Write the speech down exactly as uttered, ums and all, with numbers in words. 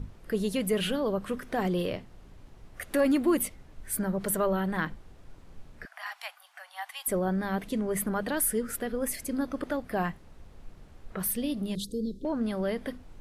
ее держала вокруг талии. «Кто-нибудь!» — снова позвала она. Когда опять никто не ответил, она откинулась на матрас и уставилась в темноту потолка. Последнее, что напомнила, это